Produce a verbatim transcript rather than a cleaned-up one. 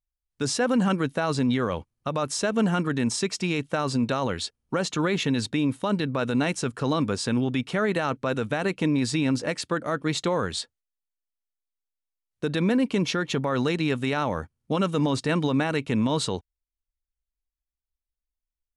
The seven hundred thousand euro, about seven hundred sixty-eight thousand dollars, restoration is being funded by the Knights of Columbus and will be carried out by the Vatican Museum's expert art restorers. The Dominican Church of Our Lady of the Hour, one of the most emblematic in Mosul,